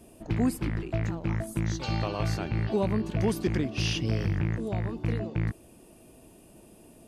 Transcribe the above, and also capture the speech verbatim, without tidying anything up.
Pusti priču. Talasanje. U ovom trenutku. Pusti priču. U ovom trenutku.